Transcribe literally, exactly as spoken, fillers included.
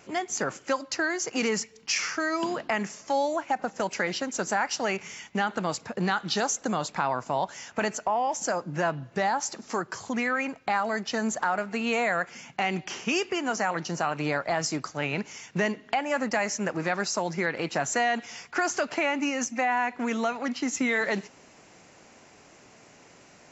or filters. It is true and full HEPA filtration, so it's actually not the most, not just the most powerful, but it's also the best for clearing allergens out of the air and keeping those allergens out of the air as you clean than any other Dyson that we've ever sold here at H S N. Crystal Candy is back. We love it when she's here. And